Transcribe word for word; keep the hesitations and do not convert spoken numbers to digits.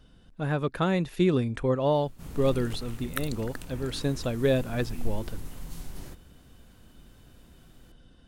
I have a kind feeling toward all brothers of the angle ever since I read Isaac Walton.